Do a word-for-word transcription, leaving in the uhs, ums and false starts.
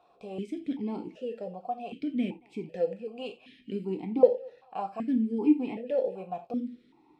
thế rất thuận lợi khi có mối quan hệ tốt đẹp, truyền thống hữu nghị đối với Ấn Độ, à, khá gần gũi với Ấn Độ về mặt tôn